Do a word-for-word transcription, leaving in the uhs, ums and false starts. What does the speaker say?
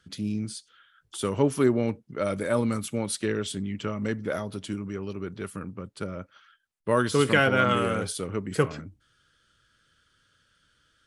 teens. So hopefully it won't, uh, the elements won't scare us in Utah. Maybe the altitude will be a little bit different, but uh, Vargas so we've is from got Columbia, uh, so he'll be Cap- fine.